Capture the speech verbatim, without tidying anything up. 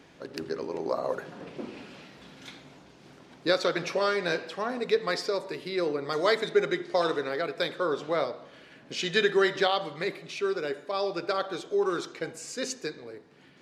I do get a little loud. Yeah, so I've been trying to, trying to get myself to heal, and my wife has been a big part of it, and I got to thank her as well. And she did a great job of making sure that I follow the doctor's orders consistently.